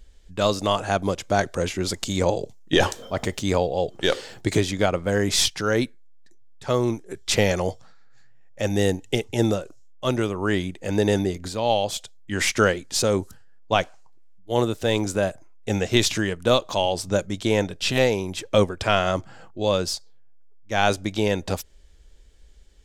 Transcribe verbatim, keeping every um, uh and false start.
does not have much back pressure is a keyhole. Yeah. Like a keyhole alt. Yep. Because you got a very straight tone channel, and then in, in the under the reed, and then in the exhaust, you're straight. So like one of the things that in the history of duck calls that began to change over time was guys began to